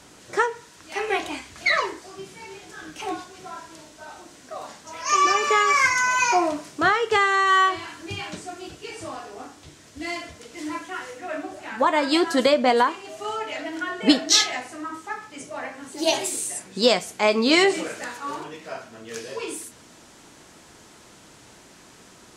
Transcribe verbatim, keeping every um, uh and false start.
Kom, kom Marika. Kom. Kom. Marika. Oh. Marika. What are you today, Bella? Witch. Yes. Yes, and you?